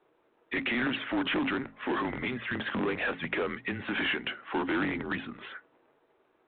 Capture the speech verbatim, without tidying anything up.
It caters for children for whom mainstream schooling has become insufficient for varying reasons.